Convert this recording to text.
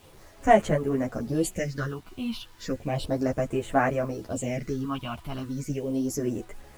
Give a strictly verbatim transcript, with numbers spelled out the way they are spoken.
Felcsendülnek a győztes dalok, és sok más meglepetés várja még az erdélyi magyar televízió nézőit.